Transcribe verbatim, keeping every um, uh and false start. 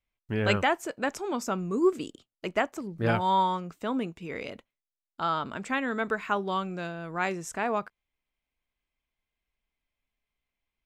Yeah. Like that's that's almost a movie. Like that's a yeah. long filming period. Um, I'm trying to remember how long the Rise of Skywalker.